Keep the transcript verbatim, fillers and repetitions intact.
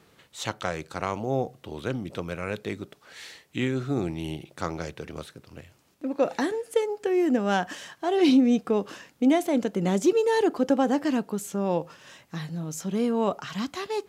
社会からも当然認められていくというふうに考えておりますけどね。でもこう安全というのはある意味こう皆さんにとって馴染みのある言葉だからこそあのそれを改め